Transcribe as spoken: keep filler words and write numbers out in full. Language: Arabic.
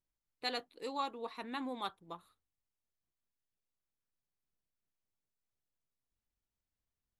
ثلاث اوض وحمام ومطبخ.